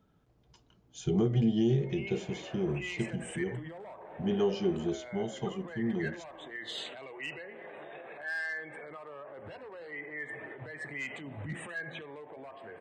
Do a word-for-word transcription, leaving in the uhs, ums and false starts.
Ce mobilier est associé aux sépultures, mélangé aux ossements sans aucune distinction.